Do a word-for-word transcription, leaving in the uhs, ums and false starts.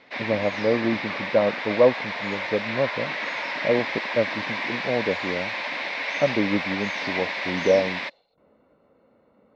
as I have no reason to doubt the welcome from your good mother, I will put everything in order here, and be with you in two or three days.